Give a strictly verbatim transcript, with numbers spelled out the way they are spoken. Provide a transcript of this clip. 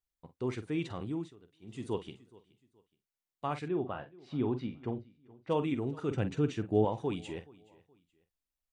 都是非常优秀的评剧作品。八十六版《西游记》中，赵丽蓉客串车迟国王后一角。